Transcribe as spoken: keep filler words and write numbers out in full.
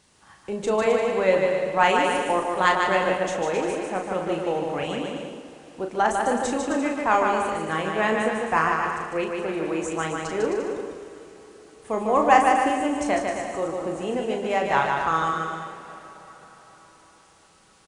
Enjoy it with rice or flatbread of choice, preferably whole grain. With less than two hundred calories and nine grams of fat, it's great for your waistline too. For more recipes and tips, go to cuisine of india dot com.